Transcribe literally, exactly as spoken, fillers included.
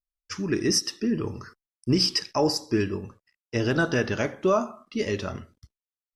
Schule ist Bildung, nicht Ausbildung, erinnert der Direktor die Eltern.